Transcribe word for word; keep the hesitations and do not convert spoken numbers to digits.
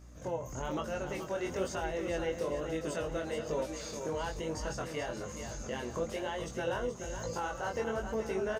po, uh, makarating po dito sa area na ito, dito sa lugar na ito, yung ating sasakyan. Yan, konting ayos na lang. At atin naman po tingnan